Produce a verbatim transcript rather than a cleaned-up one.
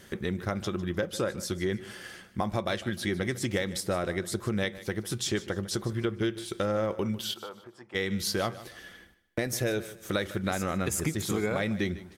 mitnehmen kann, statt über die Webseiten zu gehen. Mal ein paar Beispiele zu geben. Da gibt es die GameStar, da gibt es die Connect, da gibt es die Chip, da gibt es die Computerbild äh, und äh, P C Games, ja. Men's Health vielleicht für den einen oder anderen. Es gibt nicht so sogar, mein Ding.